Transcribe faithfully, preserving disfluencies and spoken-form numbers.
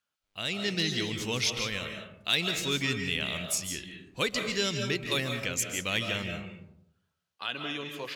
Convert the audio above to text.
Eine Million vor Steuern. Eine Folge näher am Ziel. Heute wieder mit eurem Gastgeber Jan. Eine Million vor